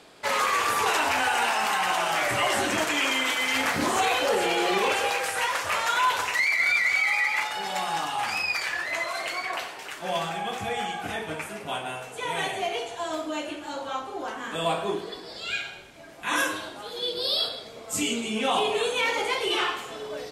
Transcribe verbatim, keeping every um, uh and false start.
哇，你们可以开粉丝团啊！即係姐你學過見學偌久啊嚇？學偌久？啊？幾年？幾年哦？幾年？